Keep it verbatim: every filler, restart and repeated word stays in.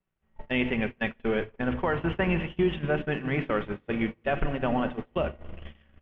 anything that's next to it. And of course, this thing is a huge investment in resources, so you definitely don't want it to explode.